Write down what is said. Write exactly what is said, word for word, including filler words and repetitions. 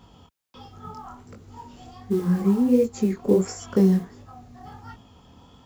мария чайковская